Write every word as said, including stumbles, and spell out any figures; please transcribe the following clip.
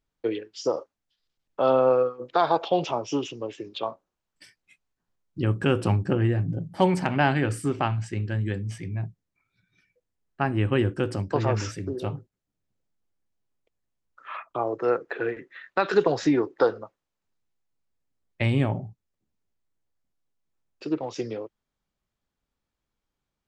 有颜色。呃，那它通常是什么形状？有各种各样的，通常呢会有四方形跟圆形啊，但也会有各种各样的形状。好的，可以。那这个东西有灯吗？没有。这个东西没有。